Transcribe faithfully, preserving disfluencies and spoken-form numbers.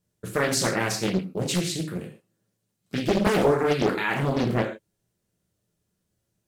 Your friends start asking, what's your secret? Begin by ordering your at-home impression